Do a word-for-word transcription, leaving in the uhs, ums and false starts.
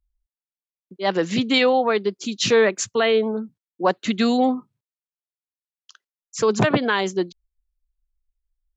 They have a video where the teacher explains what to do. So it's very nice. The